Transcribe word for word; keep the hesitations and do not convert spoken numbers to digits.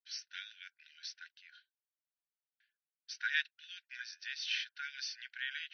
Встал в одну из таких. Стоять плотно здесь считалось неприличным.